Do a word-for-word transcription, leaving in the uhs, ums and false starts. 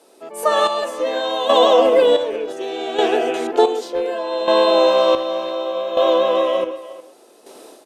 洒向人间都是爱。